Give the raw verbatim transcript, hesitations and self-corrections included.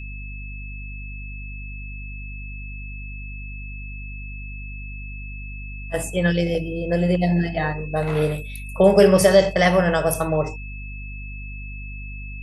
Eh sì, non li devi, non li devi annoiare i bambini. Comunque il museo del telefono è una cosa molto